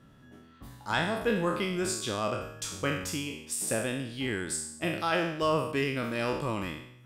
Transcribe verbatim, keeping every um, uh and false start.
I have been working this job twenty-seven years, and I love being a mail pony.